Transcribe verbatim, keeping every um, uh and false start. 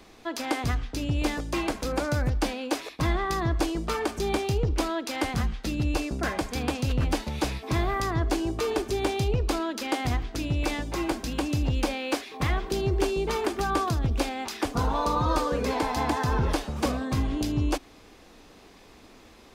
Happy, happy birthday, happy birthday, Braga, happy birthday, happy B-day, Braga, happy, happy B-day, happy B-day, Braga, oh yeah, funny.